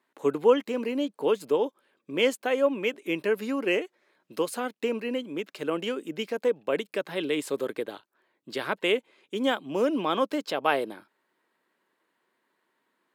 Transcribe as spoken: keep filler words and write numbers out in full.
Football team ᱨᱤᱱᱤᱡ ᱠᱳᱪ ᱫᱚ match ᱛᱟᱭᱚᱢ ᱢᱤᱫ ᱤᱱᱴᱟᱨᱵᱷᱤᱭᱩ ᱨᱮ ᱫᱚᱥᱟᱨ ᱴᱤᱢ ᱨᱤᱱᱤᱡ ᱢᱤᱫ ᱠᱷᱮᱞᱳᱰᱤᱭᱟᱹ ᱤᱫᱤ ᱠᱟᱛᱮ ᱵᱟᱹᱲᱤᱡ ᱠᱟᱛᱷᱟᱭ ᱞᱟᱹᱭ ᱥᱚᱫᱚᱨ ᱠᱮᱫᱟ, ᱡᱟᱦᱟᱸᱛᱮ ᱤᱧᱟᱹᱜ ᱢᱟᱹᱱ ᱢᱟᱱᱚᱛ ᱮ ᱪᱟᱵᱟᱭᱮᱱᱟ ᱾